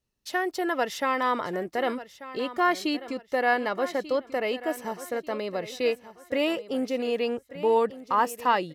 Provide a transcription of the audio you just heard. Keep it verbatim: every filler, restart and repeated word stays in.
पञ्चाशन् वर्षाणाम् अनन्तरं, एकाशीत्युत्तरनवशतोत्तरैकसहस्रतमे वर्षे प्रे इञ्जिनीरिङ्ग् बोर्ड् अस्थायि।